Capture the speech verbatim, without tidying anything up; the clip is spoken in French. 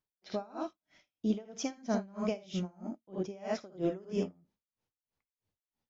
conservatoire, il obtient un engagement au théâtre de l'Odéon.